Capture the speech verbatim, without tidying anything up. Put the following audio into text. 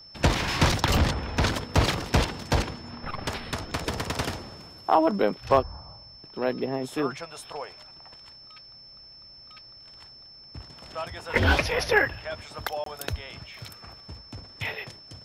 I would have been fucked right behind too. Search and destroy. Targets are sistered. Captures the ball and engage. Get it.